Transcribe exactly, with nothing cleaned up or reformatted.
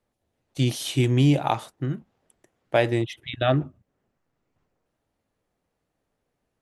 die Chemie achten bei den Spielern.